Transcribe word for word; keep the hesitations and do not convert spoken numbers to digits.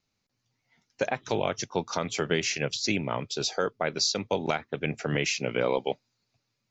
The ecological conservation of seamounts is hurt by the simple lack of information available.